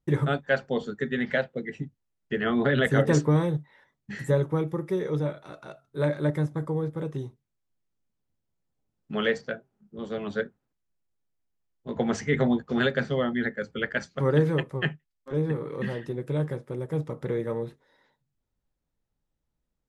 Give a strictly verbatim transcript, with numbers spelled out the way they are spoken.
Pero Ah, casposo, es que tiene caspa, que tiene hongo en la sí, tal cabeza. cual, tal cual, porque, o sea, a- a- la, la caspa, ¿cómo es para ti? Molesta, no sé, no sé. O como así que, como, como es la caspa para mí, la caspa es la caspa. Por eso, por, por eso, o sea, entiendo que la caspa es la caspa, pero digamos,